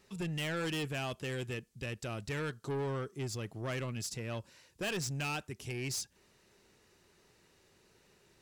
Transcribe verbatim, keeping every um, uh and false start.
the narrative out there that that uh, Derek Gore is like right on his tail. That is not the case.